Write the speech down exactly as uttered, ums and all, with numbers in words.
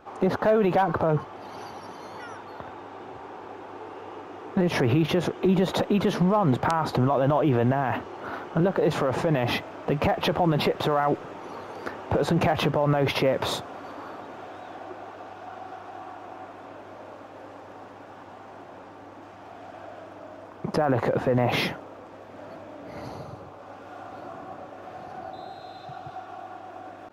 It's Cody Gakpo. Literally, he's just he just he just runs past them like they're not even there. And look at this for a finish. The ketchup on the chips are out. Put some ketchup on those chips. Delicate finish.